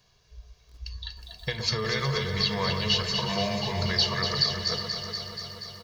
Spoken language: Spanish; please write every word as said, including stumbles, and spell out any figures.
En febrero del mismo año se formó un Congreso representativo.